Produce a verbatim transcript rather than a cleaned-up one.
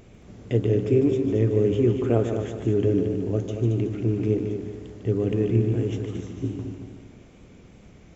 At the games, there were huge crowds of students watching different games. They were very nice to see.